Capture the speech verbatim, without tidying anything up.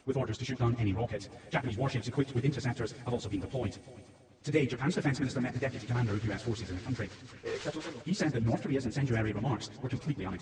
with orders to shoot down any rocket. Japanese warships equipped with interceptors have also been deployed. Today, Japan's defense minister met the deputy commander of U S forces in the country. He said that North Korea's incendiary remarks were completely unacceptable.